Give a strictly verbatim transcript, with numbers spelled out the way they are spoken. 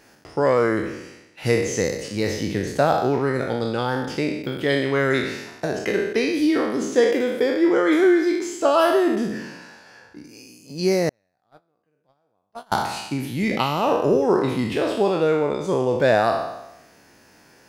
Pro headset. Yes, you can start ordering it on the nineteenth of January, and it's going to be here on the second of February. Who's excited? Yeah, I'm not going to buy one. But if you are, or if you just want to know what it's all about,